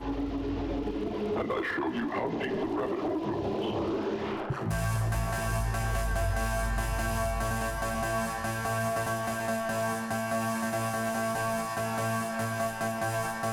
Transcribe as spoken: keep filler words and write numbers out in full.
and I show you how deep the rabbit hole goes.